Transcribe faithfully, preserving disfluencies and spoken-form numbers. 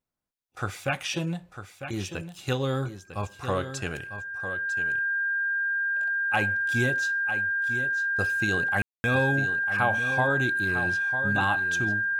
Perfection, Perfection is the killer, is the of, killer productivity. of productivity. I get, I get the feeling. I know feeling. how I know hard it is hard not it is to